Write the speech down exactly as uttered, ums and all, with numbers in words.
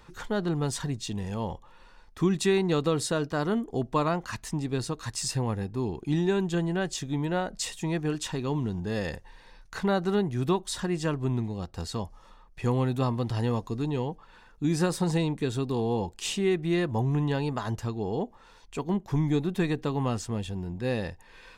큰아들만 살이 찌네요. 둘째인 여덟 살 딸은 오빠랑 같은 집에서 같이 생활해도 일 년 전이나 지금이나 체중에 별 차이가 없는데 큰아들은 유독 살이 잘 붙는 것 같아서 병원에도 한번 다녀왔거든요. 의사 선생님께서도 키에 비해 먹는 양이 많다고 조금 굶겨도 되겠다고 말씀하셨는데